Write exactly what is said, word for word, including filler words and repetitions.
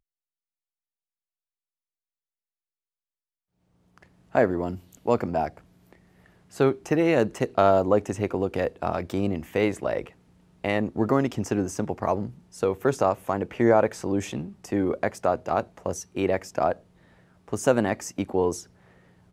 Hi everyone, welcome back. So today I'd t uh, like to take a look at uh, gain and phase lag, and we're going to consider the simple problem. So first off, find a periodic solution to x dot dot plus eight x dot plus seven x equals